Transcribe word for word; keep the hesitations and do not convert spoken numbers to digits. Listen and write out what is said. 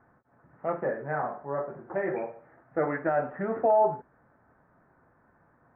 Okay, now we're up at the table. So we've done two folds.